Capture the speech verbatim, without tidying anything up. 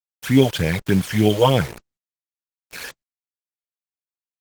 fuel tank and fuel line.